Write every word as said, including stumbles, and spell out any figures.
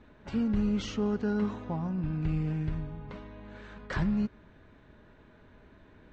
听你说的谎言，看你